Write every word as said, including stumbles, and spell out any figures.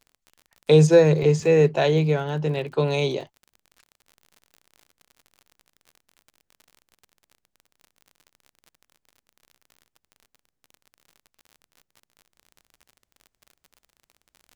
ese, ese detalle que van a tener con ella.